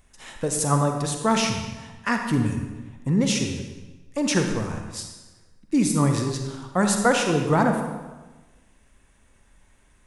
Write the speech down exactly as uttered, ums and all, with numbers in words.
that sound like discretion, acumen, initiative, enterprise. These noises are especially gratifying.